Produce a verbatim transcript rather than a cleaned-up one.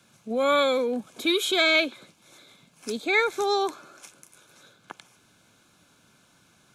Whoa, touche. Be careful.